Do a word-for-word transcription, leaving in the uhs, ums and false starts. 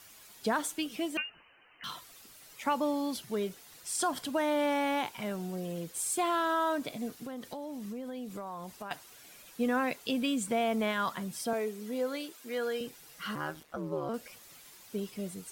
just because of troubles with software and with sound, and it went all really wrong. But, you know, it is there now, and so really, really have a look, because it's